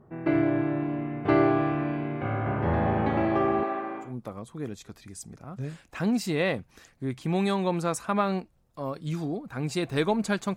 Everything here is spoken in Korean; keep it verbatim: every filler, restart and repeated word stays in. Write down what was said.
조금 이따가 소개를 시켜드리겠습니다. 네. 당시에 그 김홍영 검사 사망 어, 이후 당시에 대검찰청